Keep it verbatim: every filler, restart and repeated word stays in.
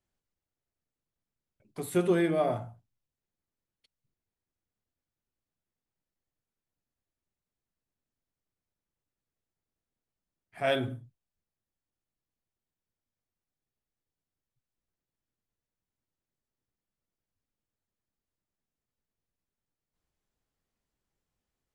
قصته ايه بقى؟ حلو.